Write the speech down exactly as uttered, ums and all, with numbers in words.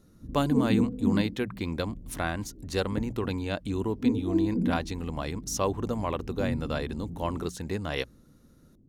ജപ്പാനുമായും United Kingdom, France, Germany തുടങ്ങിയ European union രാജ്യങ്ങളുമായും സൗഹൃദം വളർത്തുക എന്നതായിരുന്നു കോൺഗ്രസിന്റെ നയം.